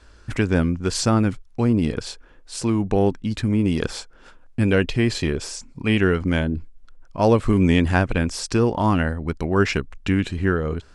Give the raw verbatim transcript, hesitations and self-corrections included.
After them, the son of Oeneus slew bold Itumenius and Artesius, leader of men, all of whom the inhabitants still honor with the worship due to heroes.